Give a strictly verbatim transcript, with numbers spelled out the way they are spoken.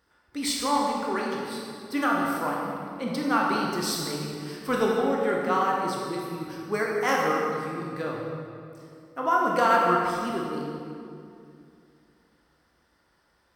Be strong and courageous. Do not be frightened, and do not be dismayed, for the Lord your God is with you wherever you go. Now, why would God repeatedly